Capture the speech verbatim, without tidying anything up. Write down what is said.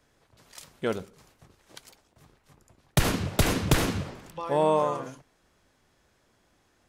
Gördüm. Aa.